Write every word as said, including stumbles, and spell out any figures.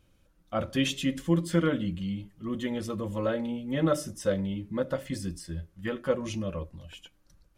Artyści, twórcy religii, ludzie niezadowoleni, nienasyceni, metafizycy - wielka różnorodność.